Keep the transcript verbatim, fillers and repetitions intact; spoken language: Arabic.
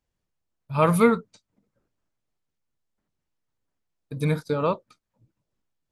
هارفرد. اديني اختيارات.